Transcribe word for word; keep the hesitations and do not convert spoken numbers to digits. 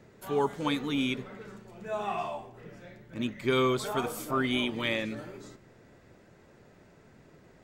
Four-point lead. No. And he goes for the free win.